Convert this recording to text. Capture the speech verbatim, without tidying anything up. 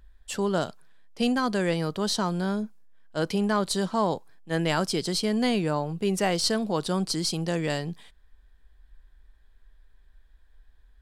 出了，听到的人有多少呢？而听到之后能了解这些内容并在生活中执行的人